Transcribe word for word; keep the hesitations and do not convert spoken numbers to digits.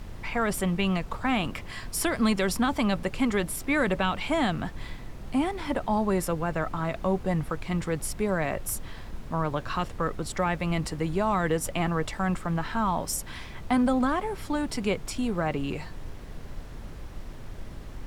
Harrison being a crank. Certainly there's nothing of the kindred spirit about him. Anne had always a weather eye open for kindred spirits. Marilla Cuthbert was driving into the yard as Anne returned from the house, and the latter flew to get tea ready.